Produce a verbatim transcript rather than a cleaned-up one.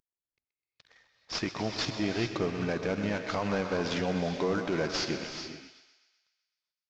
C'est considéré comme la dernière grande invasion mongole de la Syrie.